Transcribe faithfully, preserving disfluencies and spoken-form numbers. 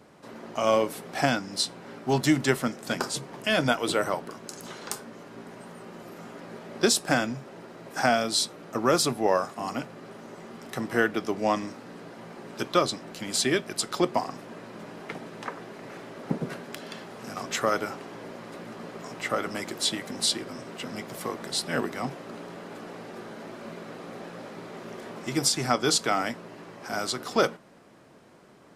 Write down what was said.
of pens will do different things. And that was our helper. This pen has a reservoir on it compared to the one that doesn't. Can you see it? It's a clip-on. And I'll try to I'll try to make it so you can see them. Try to make the focus. There we go. You can see how this guy has a clip.